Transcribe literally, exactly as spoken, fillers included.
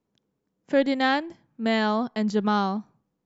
Ferdinand Mell and Jamal